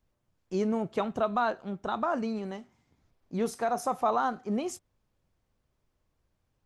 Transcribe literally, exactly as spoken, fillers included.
E não, que é um, traba, um trabalhinho, né? E os caras só falam, ah, e nem